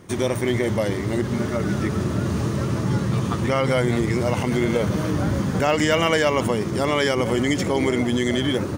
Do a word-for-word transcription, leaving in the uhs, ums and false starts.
ci dara fi lañ koy bàyyi na nga dina gaal bi jég gaal gaa ngi nii gis alhamdulilah gaal gi yàlla na la yàlla fay yàlla na la yàlla fay ñu ngi ci kaw marine bi ñu ngi nii di dem